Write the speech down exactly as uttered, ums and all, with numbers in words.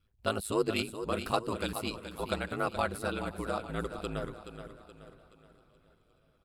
తన సోదరి బర్ఖాతో కలిసి ఒక నటనా పాఠశాలను కూడా నడుపుతున్నారు.